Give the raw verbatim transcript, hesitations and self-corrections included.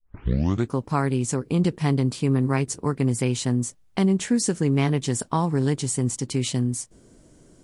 political parties or independent human rights organizations, and intrusively manages all religious institutions.